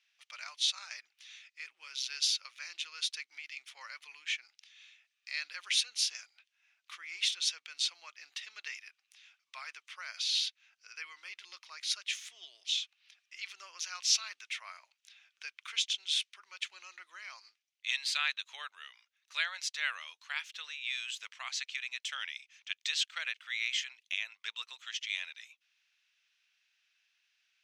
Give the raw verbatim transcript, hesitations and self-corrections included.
but outside, it was this evangelistic meeting for evolution. And ever since then, creationists have been somewhat intimidated by the press. They were made to look like such fools, even though it was outside the trial, that Christians pretty much went underground. Inside the courtroom, Clarence Darrow craftily used the prosecuting attorney to discredit creation and biblical Christianity.